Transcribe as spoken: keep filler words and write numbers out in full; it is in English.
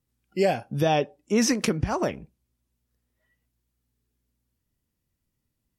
Yeah. That isn't compelling.